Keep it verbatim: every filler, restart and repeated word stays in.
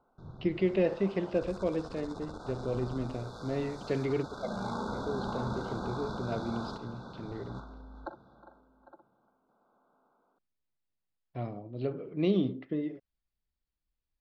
Cricket ऐसे खेलता था कॉलेज टाइम पे, जब कॉलेज में था मैं चंडीगढ़ में पढ़ा था, तो उस टाइम पे खेलते थे पंजाब यूनिवर्सिटी में चंडीगढ़ में। हाँ मतलब नहीं,